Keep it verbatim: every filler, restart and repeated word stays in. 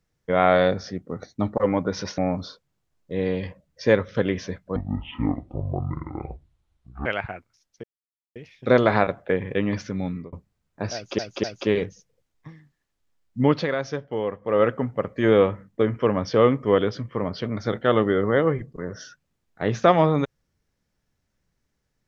sí, pues nos podemos deseamos eh, ser felices, pues de cierta manera. Relajarnos. Sí. Sí. relajarte en este mundo. Así que, Así que, es, así que es. muchas gracias por, por haber compartido tu información, tu valiosa información acerca de los videojuegos y pues ahí estamos.